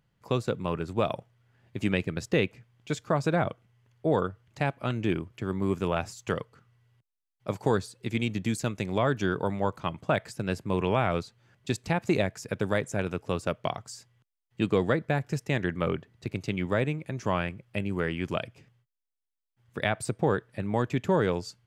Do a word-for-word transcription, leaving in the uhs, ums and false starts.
close-up mode as well. If you make a mistake, just cross it out, or tap undo to remove the last stroke. Of course, if you need to do something larger or more complex than this mode allows, just tap the X at the right side of the close-up box. You'll go right back to standard mode to continue writing and drawing anywhere you'd like. For app support and more tutorials,